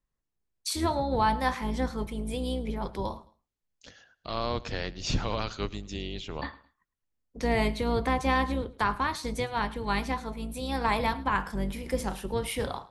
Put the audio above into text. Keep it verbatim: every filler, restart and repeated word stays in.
其实我玩的还是和平精英比较多。OK，你喜欢玩和平精英是吗？对，就大家就打发时间嘛，就玩一下和平精英，来两把可能就一个小时过去了。